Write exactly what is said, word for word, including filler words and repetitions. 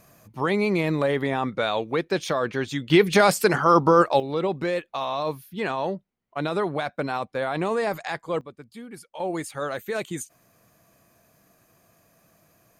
bringing in Le'Veon Bell with the Chargers. You give Justin Herbert a little bit of, you know, another weapon out there. I know they have Eckler, but the dude is always hurt. I feel like he's